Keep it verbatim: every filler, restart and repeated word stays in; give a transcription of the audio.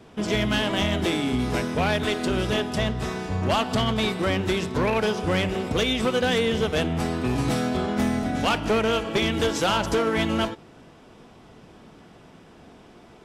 Jim and Andy went quietly to their tent, while Tommy grinned his broadest grin, pleased with the day's event. What could have been disaster in the